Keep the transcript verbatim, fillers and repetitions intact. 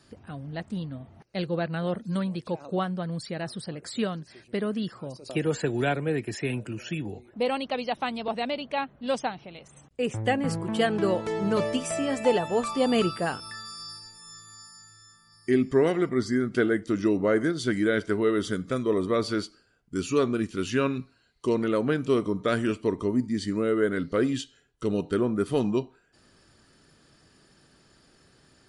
a un latino. El gobernador no indicó cuándo anunciará su selección, pero dijo: quiero asegurarme de que sea inclusivo. Verónica Villafañe, Voz de América, Los Ángeles. Están escuchando Noticias de la Voz de América. El probable presidente electo Joe Biden seguirá este jueves sentando las bases de su administración con el aumento de contagios por covid diecinueve en el país como telón de fondo,